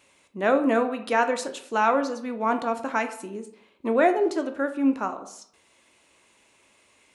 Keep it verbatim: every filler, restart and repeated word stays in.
No, no, we gather such flowers as we want off the high seas, and wear them till the perfume palls.